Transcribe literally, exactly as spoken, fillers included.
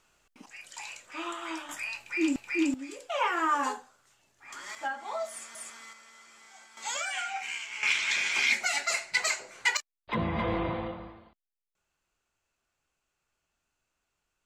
Yeah. Bubbles?